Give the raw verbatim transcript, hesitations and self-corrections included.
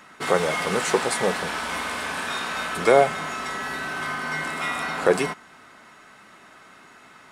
Понятно. Ну что, посмотрим. Да. Ходить.